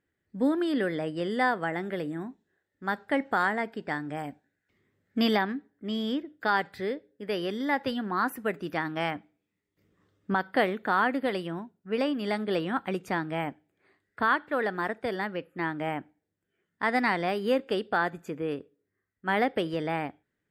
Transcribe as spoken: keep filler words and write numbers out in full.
பூமியில் உள்ள எல்லா வளங்களையும் மக்கள் பாழாக்கிட்டாங்க. நிலம், நீர், காற்று இதை எல்லாத்தையும் மாசுபடுத்திட்டாங்க. மக்கள் காடுகளையும் விளை நிலங்களையும் அழிச்சாங்க. காட்டில் உள்ள மரத்தெல்லாம் வெட்டினாங்க. அதனால் இயற்கை பாதிச்சுது. மழை பெய்யலை.